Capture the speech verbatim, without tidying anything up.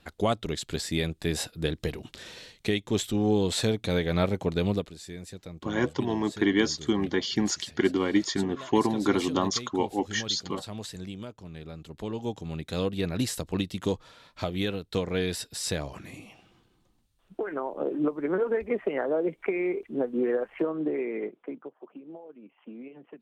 a cuatro expresidentes del Перу. Кейко estuvo cerca de ganar, recordemos, la presidencia tanto. Поэтому мы приветствуем Дахинский предварительный форум гражданского общества. Conversamos en Lima con el antropólogo, comunicador y analista político Javier Torres Seaone. Bueno, lo primero que hay que señalar es que la liberación de Keiko Fujimori, si bien se